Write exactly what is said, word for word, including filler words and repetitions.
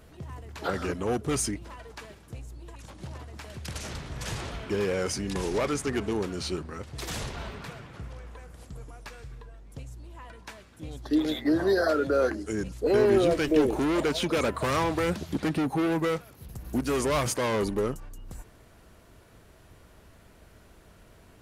I get no pussy. Gay ass emo. Why this nigga doing this shit, bro? Teach me how to duck. Hey, hey, you think you cool that you got a crown, bro? You think you cool, bro? We just lost ours, bro.